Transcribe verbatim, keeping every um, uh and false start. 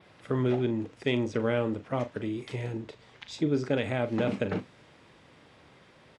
for moving things around the property, and she was going to have nothing.